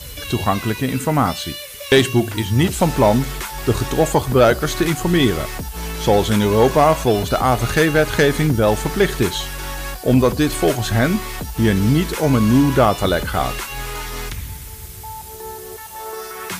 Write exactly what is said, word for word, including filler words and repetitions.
toegankelijke informatie. Facebook is niet van plan de getroffen gebruikers te informeren, zoals in Europa volgens de A V G-wetgeving wel verplicht is, omdat dit volgens hen hier niet om een nieuw datalek gaat.